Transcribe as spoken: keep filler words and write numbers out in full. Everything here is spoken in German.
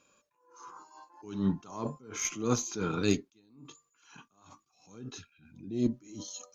Und da beschloss der Regent: Ab heute lebe ich